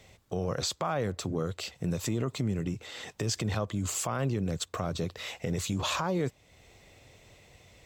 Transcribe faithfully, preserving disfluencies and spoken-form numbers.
or aspire to work in the theater community, this can help you find your next project. And if you hire